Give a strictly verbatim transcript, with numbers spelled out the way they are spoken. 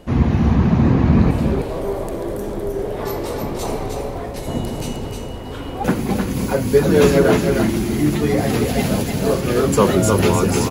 I've been there. Usually I, I don't. It's up, it's up,